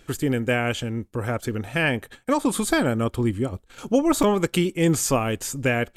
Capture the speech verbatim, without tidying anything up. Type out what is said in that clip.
Christine and Dash, and perhaps even Hank, and also Susanna, not to leave you out. What were some of the key insights that